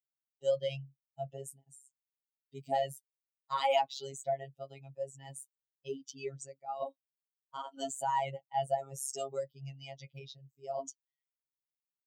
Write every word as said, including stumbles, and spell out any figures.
building a business, because I actually started building a business eight years ago on the side as I was still working in the education field.